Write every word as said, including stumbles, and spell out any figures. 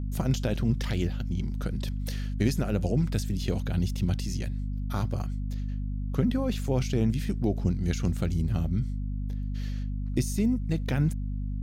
Veranstaltungen teilnehmen könnt. Wir wissen alle warum, das will ich hier auch gar nicht thematisieren. Aber könnt ihr euch vorstellen, wie viele Urkunden wir schon verliehen haben? Es sind eine ganze